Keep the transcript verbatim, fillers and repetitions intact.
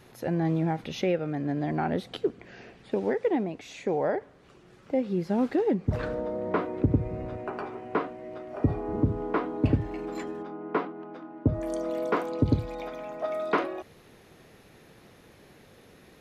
and then you have to shave them and then they're not as cute. So we're gonna make sure that he's all good.